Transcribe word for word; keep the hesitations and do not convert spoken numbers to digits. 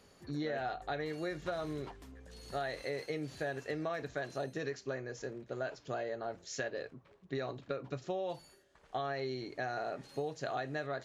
Yeah, I mean, with um, like in fairness, in my defense, I did explain this in the Let's Play, and I've said it beyond. But before I uh, bought it, I'd never actually.